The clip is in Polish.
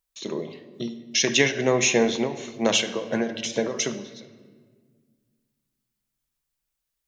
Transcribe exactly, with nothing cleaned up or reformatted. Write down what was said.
strój i przedzierzgnął się znów w naszego energicznego przywódcę.